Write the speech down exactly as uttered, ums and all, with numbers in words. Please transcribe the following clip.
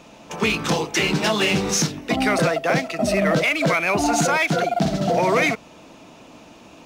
We call ding-a-lings because they don't consider anyone else's safety or even